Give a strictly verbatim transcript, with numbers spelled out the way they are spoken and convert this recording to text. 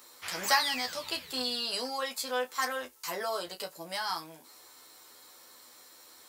경자년의 토끼띠 유월, 칠월, 팔월 달로 이렇게 보면